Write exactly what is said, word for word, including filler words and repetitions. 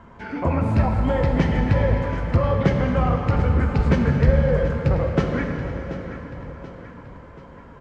I'm a self-made millionaire, thug living out of prison, business in the air.